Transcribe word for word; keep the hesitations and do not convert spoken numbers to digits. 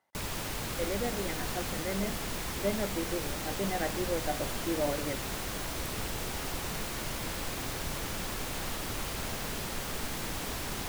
Eleberrian azaltzen denez, denok ditugu zati negatibo eta positibo horiek.